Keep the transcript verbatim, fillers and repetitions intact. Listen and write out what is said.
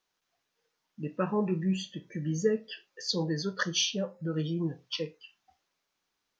Les parents d'August Kubizek sont des Autrichiens d'origine tchèque.